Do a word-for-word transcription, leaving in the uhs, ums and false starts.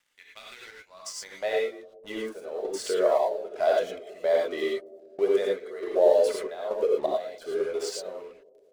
We may, youth and old, stir all the pageant of humanity within the great walls were now but lines within the stone.